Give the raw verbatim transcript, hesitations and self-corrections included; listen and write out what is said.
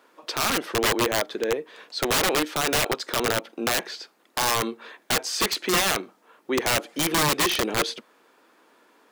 time for what we have today, so why don't we find out what's coming up next. Um, at six p.m. we have Evening Edition hosted